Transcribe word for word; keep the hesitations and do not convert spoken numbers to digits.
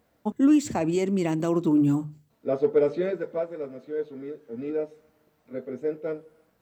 Luis Javier Miranda Orduño. Las operaciones de paz de las Naciones Unidas representan